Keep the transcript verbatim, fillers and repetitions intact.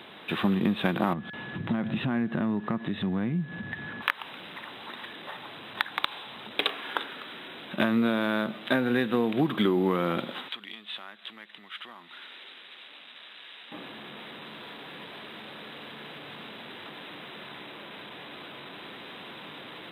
So from the inside out. I've decided I will cut this away. And uh, add a little wood glue uh, to the inside to make it more strong.